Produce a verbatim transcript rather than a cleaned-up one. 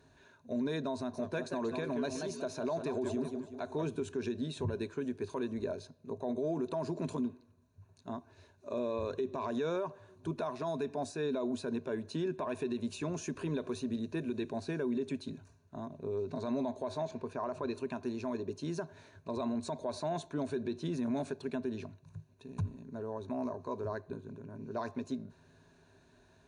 On est dans un contexte dans lequel on assiste à sa lente érosion à cause de ce que j'ai dit sur la décrue du pétrole et du gaz. Donc en gros, le temps joue contre nous. Hein. Euh, et par ailleurs, tout argent dépensé là où ça n'est pas utile, par effet d'éviction, supprime la possibilité de le dépenser là où il est utile. Hein. Euh, dans un monde en croissance, on peut faire à la fois des trucs intelligents et des bêtises. Dans un monde sans croissance, plus on fait de bêtises et moins on fait de trucs intelligents. C'est malheureusement là encore de l'arithmétique.